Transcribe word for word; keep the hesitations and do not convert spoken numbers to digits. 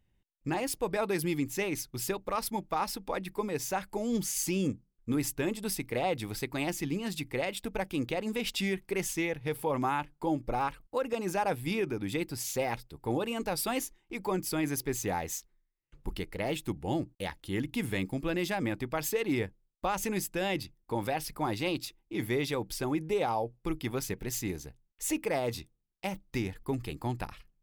Na Expobel dois mil e vinte e seis, o seu próximo passo pode começar com um sim. No estande do Sicredi, você conhece linhas de crédito para quem quer investir, crescer, reformar, comprar, organizar a vida do jeito certo, com orientações e condições especiais. Porque crédito bom é aquele que vem com planejamento e parceria. Passe no estande, converse com a gente e veja a opção ideal para o que você precisa. Sicredi é ter com quem contar.